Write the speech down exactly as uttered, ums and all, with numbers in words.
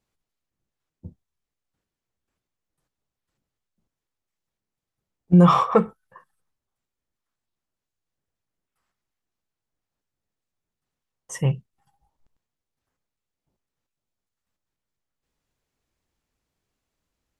No. Sí.